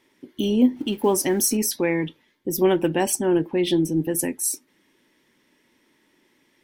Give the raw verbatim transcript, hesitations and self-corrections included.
E equals mc squared is one of the best known equations in physics.